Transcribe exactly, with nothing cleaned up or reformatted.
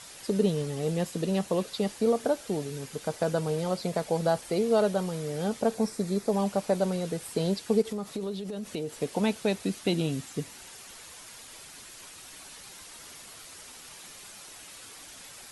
Sobrinha, né? E minha sobrinha falou que tinha fila para tudo, né? Pro café da manhã ela tinha que acordar às seis horas da manhã para conseguir tomar um café da manhã decente, porque tinha uma fila gigantesca. Como é que foi a tua experiência?